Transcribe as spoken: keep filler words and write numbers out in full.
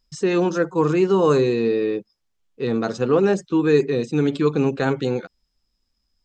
Hice un recorrido eh, en Barcelona, estuve, eh, si no me equivoco, en un camping